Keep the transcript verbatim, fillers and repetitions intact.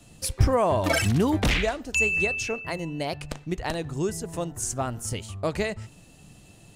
Pro. Noob. Wir haben tatsächlich jetzt schon einen Neck mit einer Größe von zwanzig. Okay?